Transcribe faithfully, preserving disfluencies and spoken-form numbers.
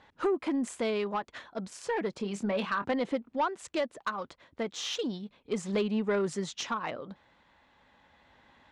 Who can say what absurdities may happen if it once gets out that she is Lady Rose's child?"